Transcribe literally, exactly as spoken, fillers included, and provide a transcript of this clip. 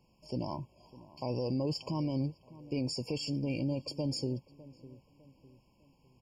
Ethanol are the most common, being sufficiently inexpensive